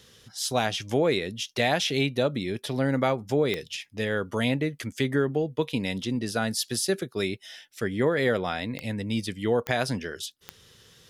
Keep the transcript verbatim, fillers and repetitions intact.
slash voyage dash AW to learn about Voyage, their branded, configurable booking engine designed specifically for your airline and the needs of your passengers.